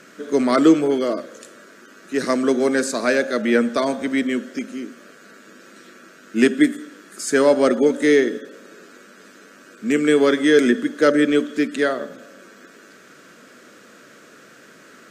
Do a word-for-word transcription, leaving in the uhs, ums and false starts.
को मालूम होगा कि हम लोगों ने सहायक अभियंताओं की भी नियुक्ति की, लिपिक सेवा वर्गों के निम्न वर्गीय लिपिक का भी नियुक्ति किया,